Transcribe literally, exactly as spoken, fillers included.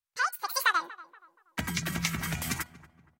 Page sixty-seven.